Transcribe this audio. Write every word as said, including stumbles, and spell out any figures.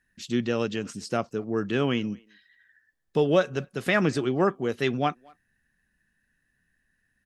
due diligence and stuff that we're doing. But what the, the families that we work with, they want